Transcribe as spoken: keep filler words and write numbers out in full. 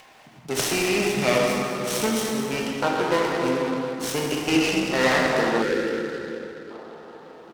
The series has since reached possible indication around the world.